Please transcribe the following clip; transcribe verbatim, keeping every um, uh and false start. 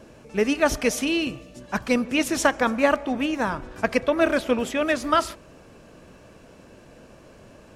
le digas que sí, a que empieces a cambiar tu vida, a que tomes resoluciones más